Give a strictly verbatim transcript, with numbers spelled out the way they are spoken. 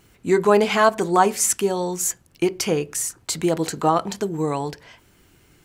You're going to have the life skills it takes to be able to go out into the world